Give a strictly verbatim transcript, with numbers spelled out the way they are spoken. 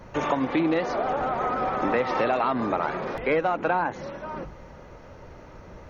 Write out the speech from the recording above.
Sus confines desde la Alhambra. Queda atrás